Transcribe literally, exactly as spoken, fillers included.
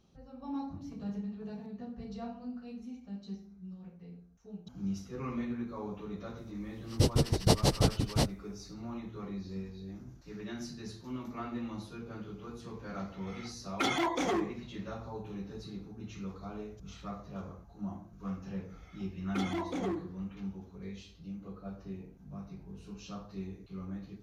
Rezolvăm acum situația, pentru că dacă ne uităm pe geam, încă există acest nor de fum. Ministerul Mediului, ca autoritate din mediu, nu poate să facă altceva decât să monitorizeze, evident să despună plan de măsuri pentru toți operatorii sau să verifice dacă autoritățile publice locale își fac treaba. Acum, vă întreb, e vina ministerului că vântul în București, din păcate, bate cu sub șapte kilometri